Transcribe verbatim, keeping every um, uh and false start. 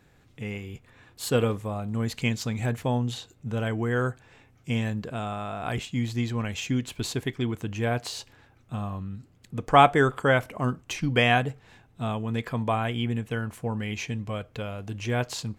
a set of uh, noise-canceling headphones that I wear, and uh, I use these when I shoot, specifically with the jets. Um, the prop aircraft aren't too bad uh, when they come by, even if they're in formation, but uh, the jets, and